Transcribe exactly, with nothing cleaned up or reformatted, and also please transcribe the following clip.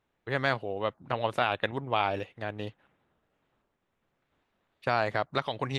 ใช่ไหมโหแบบทำความสะอาดกันวุ่นวายเลยงานนี้ใช่ครับแล้วของคุณฮิ